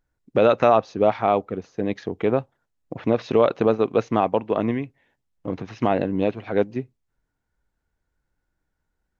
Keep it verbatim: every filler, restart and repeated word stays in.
بدأت ألعب سباحة وكاليستينكس وكده، وفي نفس الوقت بس بسمع برضو أنمي. لو أنت بتسمع الأنميات والحاجات دي.